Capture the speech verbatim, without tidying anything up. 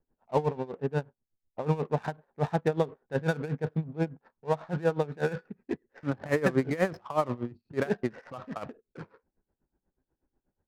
أول ما إيه ده؟ أول ما روح هات روح هات يالّا تلاتين، أربعين كرتونة بيض وروح هات يالّا مش عارف أيوه بيجهّز حرب مش يركّز يتسحّر.